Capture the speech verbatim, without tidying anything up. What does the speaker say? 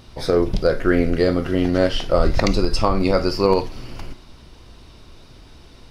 Also, that green, gamma green mesh. Uh, you come to the tongue, you have this little